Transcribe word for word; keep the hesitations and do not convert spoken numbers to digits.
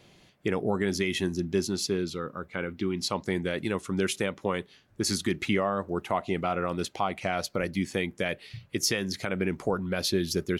you know, organizations and businesses are, are kind of doing something that, you know, from their standpoint, this is good P R. We're talking about it on this podcast, but I do think that it sends kind of an important message that there's